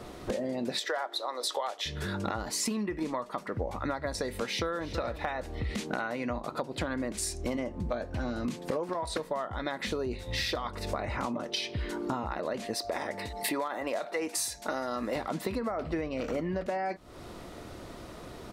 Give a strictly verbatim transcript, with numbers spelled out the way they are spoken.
And the straps on the Squatch uh, seem to be more comfortable. I'm not gonna say for sure until I've had uh, you know, a couple tournaments in it, but um, but overall so far I'm actually shocked by how much uh, I like this bag. If you want any updates, um, I'm thinking about doing it in the bag.